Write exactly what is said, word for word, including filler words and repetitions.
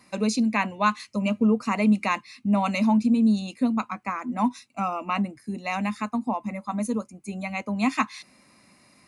ด้วยเช่นกันว่าตรงนี้คุณลูกค้าได้มีการนอนในห้องที่ไม่มีเครื่องปรับอากาศเนาะเอ่อมาหนึ่งคืนแล้วนะคะต้องขออภัยในความไม่สะดวกจริงๆยังไงตรงเนี้ยค่ะ